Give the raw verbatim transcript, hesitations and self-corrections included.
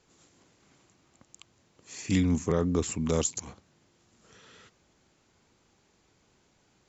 фильм враг государства